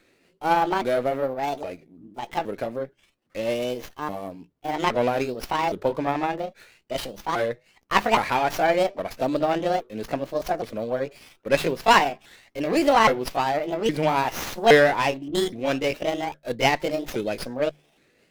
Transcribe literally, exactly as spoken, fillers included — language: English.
uh, manga I've ever read, like, like cover to cover, is, um, and I'm not gonna lie to you, it was fire, the Pokemon manga. That shit was fire. I forgot how I started it, but I stumbled onto it, and it's coming full circle, so don't worry. But that shit was fire. And the reason why it was fire, and the reason why I swear I need one day for them to adapt it into, like, some real...